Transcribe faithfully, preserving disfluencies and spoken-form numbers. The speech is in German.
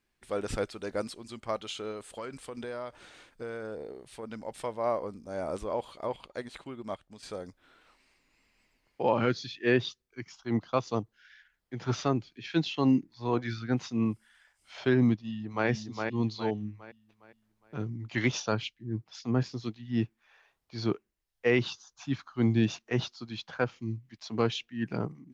weil das halt so der ganz unsympathische Freund von der, äh, von dem Opfer war. Und naja, also auch, auch eigentlich cool gemacht, muss ich sagen. Boah, hört sich echt extrem krass an. Interessant. Ich finde schon so diese ganzen Filme, die meistens die nur in so einem ähm, Gerichtssaal spielen, das sind meistens so die, die so echt tiefgründig, echt so dich treffen, wie zum Beispiel ähm,